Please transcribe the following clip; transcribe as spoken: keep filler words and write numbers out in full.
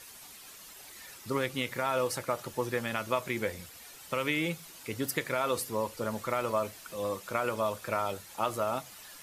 V druhej knihe Kráľov sa krátko pozrieme na dva príbehy. Prvý, keď ľudské kráľovstvo, ktorému kráľoval, kráľoval kráľ Aza,